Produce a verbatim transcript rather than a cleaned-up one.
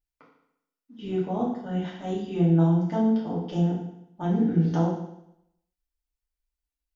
如果佢喺元朗金途徑搵唔到